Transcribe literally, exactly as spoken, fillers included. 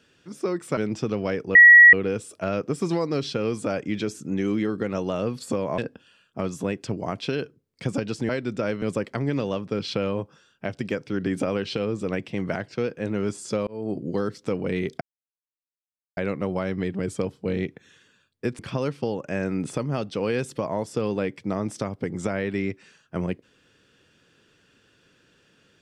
I'm so excited into the White Lotus. Uh, this is one of those shows that you just knew you were going to love. So I was late to watch it because I just knew I had to dive in. I was like, I'm going to love this show. I have to get through these other shows. And I came back to it and it was so worth the wait. I don't know why I made myself wait. It's colorful and somehow joyous, but also like nonstop anxiety. I'm like,